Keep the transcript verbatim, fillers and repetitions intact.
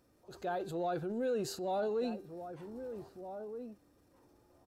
Those gates will open really slowly. Gates will open really slowly.